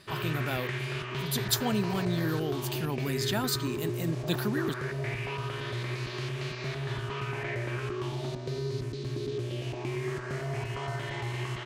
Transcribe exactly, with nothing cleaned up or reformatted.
talking about twenty-one-year-old Carol Blazejowski, and, and the career was...